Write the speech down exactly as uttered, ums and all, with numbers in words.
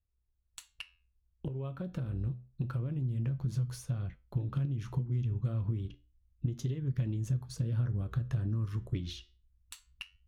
Olwakataano nkaba ninyenda kuza kusaara konka nijuka obwire bwahwire. Nikireebeka ninza kuzayo aha Rwakataano oru rukwija.